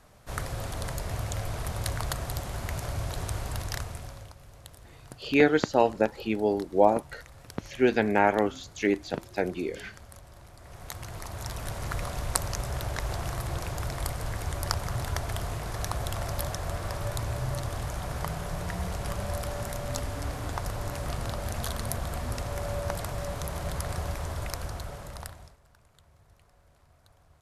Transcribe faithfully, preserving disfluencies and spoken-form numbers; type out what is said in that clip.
He resolved that he will walk through the narrow streets of Tangier.